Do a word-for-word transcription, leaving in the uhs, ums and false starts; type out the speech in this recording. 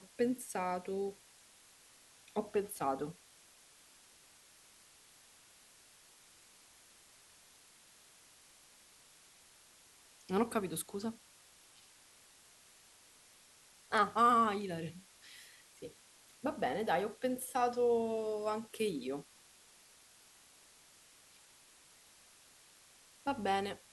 Ho pensato, ho pensato. Non ho capito, scusa. Ah, ah, Ilare. Sì. Va bene, dai, ho pensato anche io. Va bene.